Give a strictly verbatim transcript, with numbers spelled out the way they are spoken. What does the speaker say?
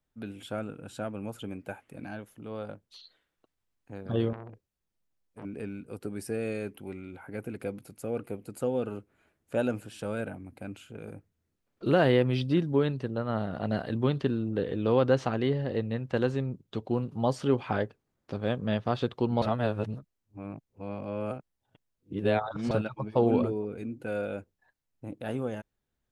بالشعب الشعب المصري من تحت، يعني عارف اللي هو ايوه. آه، ال- الأتوبيسات والحاجات اللي كانت بتتصور كانت بتتصور فعلا في الشوارع، ما كانش. لا، هي مش دي البوينت اللي انا انا البوينت اللي اللي هو داس عليها، ان انت لازم تكون مصري وحاجه. انت فاهم؟ ما ينفعش تكون مصري لا عامل فتنة. هو هو- يضيع هما لما تكون بيقول حقوقك. له انت، ايوه يعني